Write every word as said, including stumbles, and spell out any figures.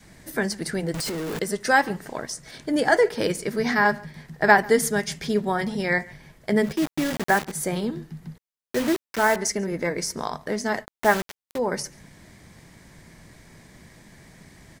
difference between the two is a driving force. In the other case, if we have about this much P one here, and then P two is about the same, then this drive is going to be very small. There's not that much force.